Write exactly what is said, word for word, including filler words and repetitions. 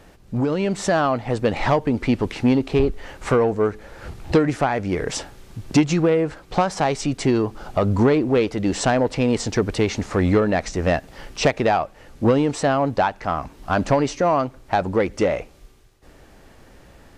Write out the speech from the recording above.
Williams Sound has been helping people communicate for over thirty-five years. DigiWave plus I C two, a great way to do simultaneous interpretation for your next event. Check it out, williams sound dot com. I'm Tony Strong. Have a great day.